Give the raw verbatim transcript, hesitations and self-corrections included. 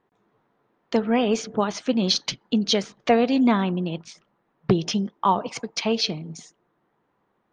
The race was finished in just thirty-nine minutes, beating all expectations.